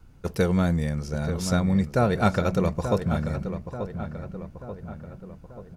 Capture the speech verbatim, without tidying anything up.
יותר מעניין, זה הנושא המוניטרי. אה, קראת לו הפחות מעניין.